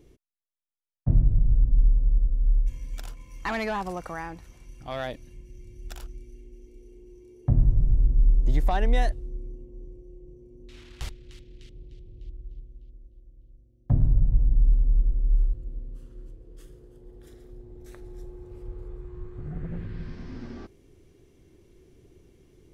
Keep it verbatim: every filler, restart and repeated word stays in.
I'm gonna go have a look around. All right. Did you find him yet?